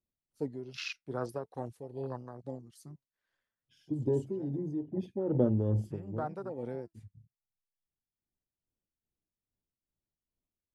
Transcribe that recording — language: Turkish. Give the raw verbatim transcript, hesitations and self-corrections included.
Kısa görüş biraz daha konforlu olanlardan alırsın. Bir Uzun D T süre. yedi yüz yetmiş var bende Hı, aslında. bende de var, evet.